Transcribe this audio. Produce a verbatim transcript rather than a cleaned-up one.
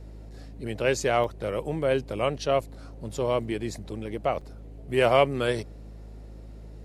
im Interesse auch der Umwelt, der Landschaft, und so haben wir diesen Tunnel gebaut. Wir haben